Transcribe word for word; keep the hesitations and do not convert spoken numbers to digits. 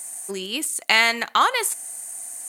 fleece, and honestly,